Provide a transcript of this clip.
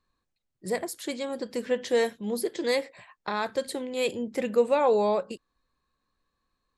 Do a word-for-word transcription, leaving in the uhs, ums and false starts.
Zaraz przejdziemy do tych rzeczy muzycznych, a to, co mnie intrygowało i